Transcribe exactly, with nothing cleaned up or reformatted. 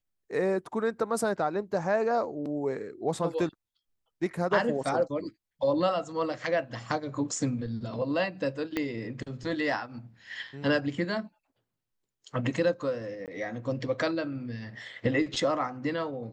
إيه، تكون انت مثلا اتعلمت حاجة ووصلت له، طب ليك هدف عارف عارف ووصلت له. أقول والله لازم اقول لك حاجه تضحكك، اقسم بالله والله انت هتقول لي انت بتقول ايه يا عم. انا مم. قبل كده قبل كده ك- يعني كنت بكلم الاتش ار عندنا،